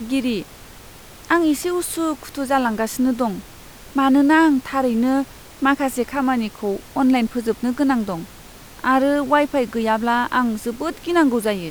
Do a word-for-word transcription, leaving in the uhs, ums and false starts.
गिरि: आं एसे उसु-खुथु जालांगासिनो दं, मानोना आं थारैनो माखासे खामानिखौ अनलाइन फोजोबनो गोनां दं, आरो वाइ-फाइ गैयाब्ला आं जोबोद गिनांगौ जायो।